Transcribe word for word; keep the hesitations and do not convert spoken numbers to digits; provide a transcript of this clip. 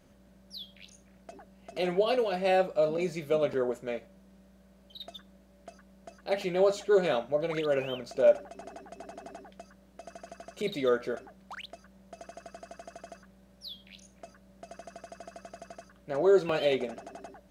And why do I have a lazy villager with me? Actually, you know what? Screw him. We're going to get rid of him instead. Keep the archer. Now, where's my Aegon?